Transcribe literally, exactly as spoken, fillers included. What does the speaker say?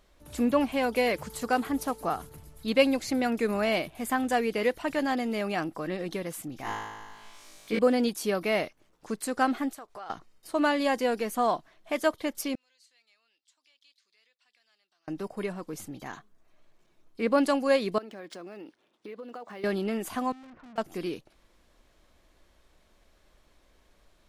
중동 해역에 구축함 한 척과 이백육십 명 규모의 해상자위대를 파견하는 내용의 안건을 의결했습니다. 일본은 이 지역에 구축함 한 척과 소말리아 지역에서 해적 퇴치 임무를 수행해온 초계기 두 대를 파견하는 방안도 고려하고 있습니다. 일본 정부의 이번 결정은 일본과 관련 있는 상업 선박들이